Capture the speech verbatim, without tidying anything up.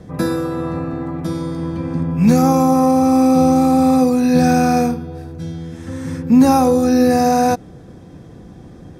No love, no love.